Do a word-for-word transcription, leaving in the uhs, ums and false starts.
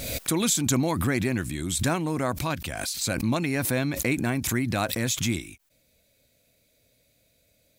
To listen to more great interviews, download our podcasts at money f m eight nine three dot s g.